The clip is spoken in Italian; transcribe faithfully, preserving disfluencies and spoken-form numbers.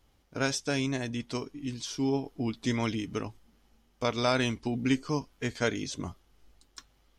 Resta inedito il suo ultimo libro, "Parlare in pubblico e carisma".